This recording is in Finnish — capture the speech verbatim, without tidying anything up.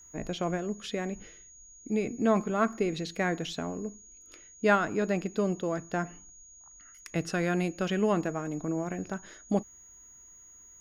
näitä sovelluksia, niin, niin ne on kyllä aktiivisessa käytössä ollut. Ja jotenkin tuntuu, että, että se on jo niin tosi luontevaa niin kuin nuorilta. Mut